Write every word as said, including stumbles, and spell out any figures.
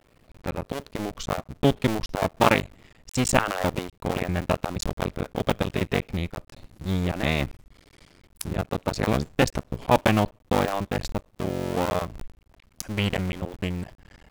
tätä tutkimusta, tutkimusta pari sisäänajoviikkoa oli ennen tätä, missä opeteltiin tekniikat ja ne. Ja tota, siellä on sitten testattu hapenottoa ja on testattu uh, viiden minuutin